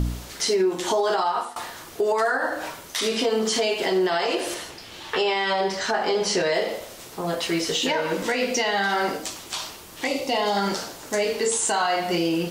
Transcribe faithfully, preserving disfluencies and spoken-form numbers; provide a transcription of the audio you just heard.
to pull it off, or you can take a knife and cut into it. I'll let Teresa show yep, you. Right down, right down, right beside the